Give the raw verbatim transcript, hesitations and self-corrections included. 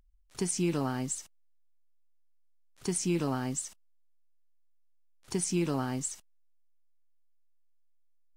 disutilize, disutilize, disutilize.